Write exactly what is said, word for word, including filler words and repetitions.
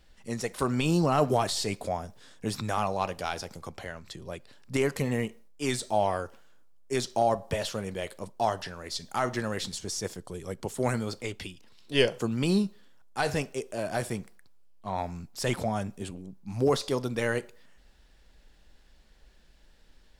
And it's like, for me, when I watch Saquon, there's not a lot of guys I can compare him to. Like, Derrick Henry is our is our best running back of our generation, our generation specifically. Like, before him, it was A P. Yeah. For me, I think uh, I think um, Saquon is more skilled than Derrick.